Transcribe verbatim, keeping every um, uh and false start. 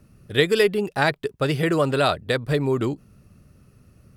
regulating act పదిహేడు వందల డబ్బై మూడు